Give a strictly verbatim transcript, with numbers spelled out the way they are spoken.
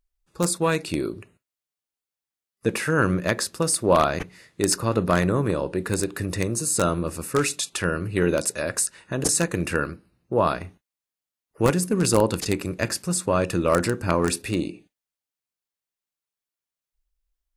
plus y cubed. The term x plus y is called a binomial because it contains a sum of a first term, here that's x, and a second term, y. What is the result of taking x plus y to larger powers p?